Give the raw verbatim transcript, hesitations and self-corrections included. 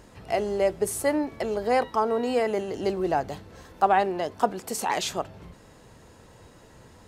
بالسن الغير قانونية للولادة، طبعا قبل تسعة أشهر.